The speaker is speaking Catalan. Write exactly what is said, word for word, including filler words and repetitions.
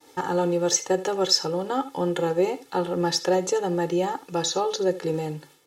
A la Universitat de Barcelona, on rebé el mestratge de Marià Bassols de Climent.